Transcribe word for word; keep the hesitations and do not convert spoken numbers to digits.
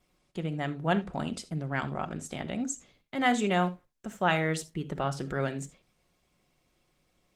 giving them one point in the round robin standings. And as you know, the Flyers beat the Boston Bruins